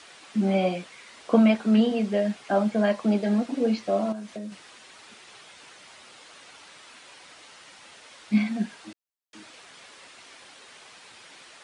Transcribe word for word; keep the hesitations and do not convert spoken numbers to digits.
É, comer comida, falam que lá a comida é muito gostosa.